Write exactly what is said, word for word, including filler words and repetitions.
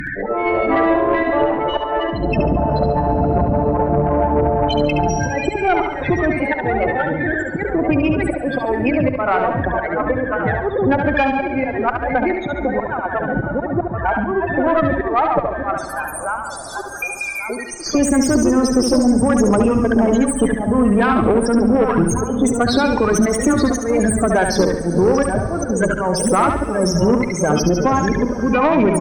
Наприкінці дев'ятнадцятого в тысяча семьсот девяносто седьмом году маёнток Новинских набыл Ян Олтенгоф, и спочатку разместил тут свои господарчие будовы, захвал сад, разбуд, пейзажный парк, будовал